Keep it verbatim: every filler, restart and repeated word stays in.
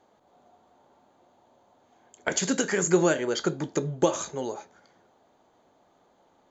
а че ты так разговариваешь как будто бахнула